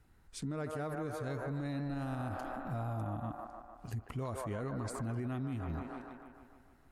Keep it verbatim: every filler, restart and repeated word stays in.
Σήμερα και αύριο θα έχουμε ένα α, διπλό αφιέρωμα στην αδυναμία μου.